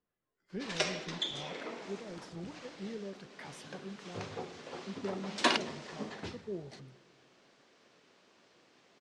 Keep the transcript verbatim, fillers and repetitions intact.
Beerdigt den Clark wurde als Sohn der Eheleute Catherine Clark und Bernard Clark geboren.